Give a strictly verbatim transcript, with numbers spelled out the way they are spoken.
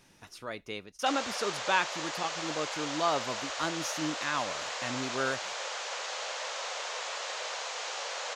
That's right, David. Some episodes back, you were talking about your love of the unseen hour, and we were